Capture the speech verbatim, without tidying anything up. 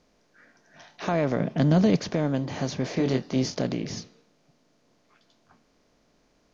However, another experiment has refuted these studies.